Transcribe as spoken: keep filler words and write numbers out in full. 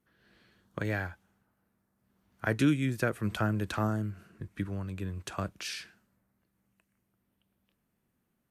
But yeah, I do use that from time to time if people want to get in touch.